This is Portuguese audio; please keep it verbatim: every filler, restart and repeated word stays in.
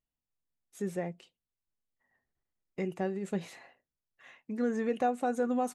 Zizek. Ele tá vivo ainda. Inclusive, ele tava fazendo umas